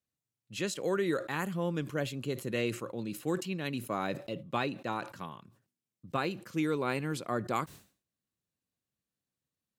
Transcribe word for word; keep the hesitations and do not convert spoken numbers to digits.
Just order your at-home impression kit today for only fourteen ninety-five at Byte dot com. Byte clear liners are doc...